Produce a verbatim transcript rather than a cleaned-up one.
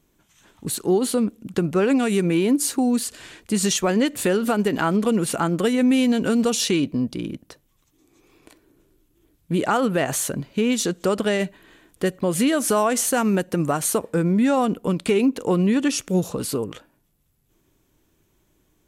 Aus Osem, dem Böllinger Gemeinshus, die sich wohl nicht viel von den anderen aus anderen Gemeinen unterschieden diet. Wie all wissen, heget dodre, dat man sehr sorgsam mit dem Wasser umgehen und gegen unnötige Sprüche soll.